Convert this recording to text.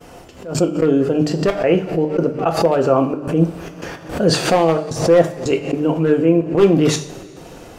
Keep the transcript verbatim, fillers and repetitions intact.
doesn't move, and today, although the butterflies aren't moving, as far as they're physically not moving, wind is